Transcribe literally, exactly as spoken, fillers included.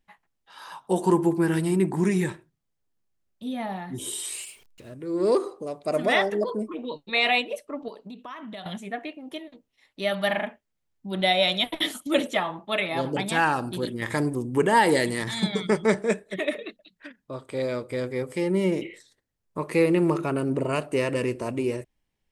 Oh, kerupuk merahnya ini gurih ya? Iya. Ih, aduh, lapar Sebenarnya tuh banget kok nih. kerupuk merah ini kerupuk di Padang sih, tapi mungkin ya berbudayanya bercampur ya, Ya makanya jadi bercampurnya kan bu- budayanya. mm-mm. Oke, oke, oke, oke. Ini, oke, ini makanan berat ya dari tadi ya.